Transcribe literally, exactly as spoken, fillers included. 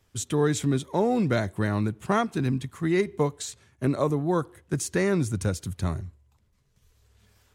stories from his own background that prompted him to create books and other work that stands the test of time.